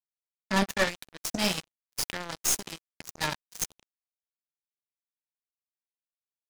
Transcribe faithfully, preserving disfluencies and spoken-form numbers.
Contrary to its name, Sterling City is not a city.